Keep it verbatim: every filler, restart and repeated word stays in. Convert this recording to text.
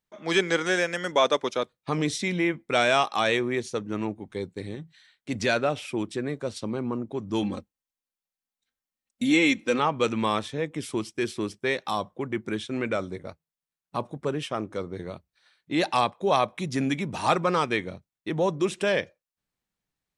मुझे निर्णय लेने में बाधा पहुंचाता। हम इसीलिए प्रायः आए हुए सब जनों को कहते हैं कि ज्यादा सोचने का समय मन को दो मत। ये इतना बदमाश है कि सोचते सोचते आपको डिप्रेशन में डाल देगा, आपको परेशान कर देगा, ये आपको आपकी जिंदगी भार बना देगा। ये बहुत दुष्ट है।